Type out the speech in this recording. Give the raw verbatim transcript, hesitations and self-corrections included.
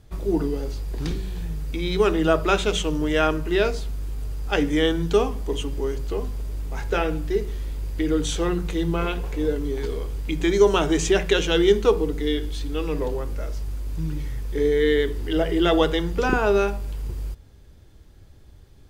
curvas. Y bueno, y las playas son muy amplias, hay viento, por supuesto, bastante, pero el sol quema que da miedo. Y te digo más, deseas que haya viento porque si no, no lo aguantás. Mm. Eh, el, el agua templada,